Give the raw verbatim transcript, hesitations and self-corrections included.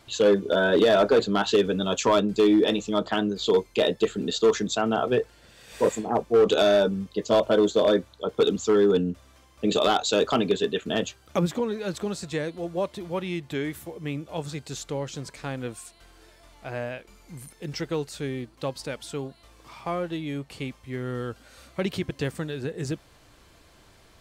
So uh, yeah, I go to massive, and then I try and do anything I can to sort of get a different distortion sound out of it. Got some outboard um, guitar pedals that I, I put them through and things like that. So it kind of gives it a different edge. I was going to I was going to suggest, well, what do, what do you do for? I mean, obviously distortion's kind of uh, integral to dubstep. So how do you keep your how do you keep it different? Is it is it